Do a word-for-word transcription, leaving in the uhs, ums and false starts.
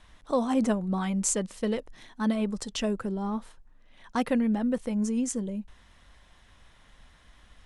"Oh, I don't mind," said Philip, unable to choke a laugh. "I can remember things easily."